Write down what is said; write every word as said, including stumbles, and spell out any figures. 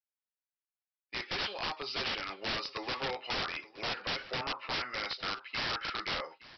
The official opposition was the Liberal Party, led by former Prime Minister Pierre Trudeau.